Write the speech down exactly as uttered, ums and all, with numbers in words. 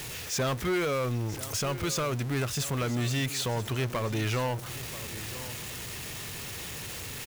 C'est un peu, euh, c'est un peu ça. Au début, les artistes font de la musique, ils sont entourés par des gens.